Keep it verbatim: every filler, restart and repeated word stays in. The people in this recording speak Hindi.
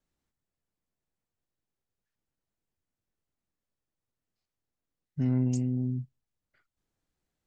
हम्म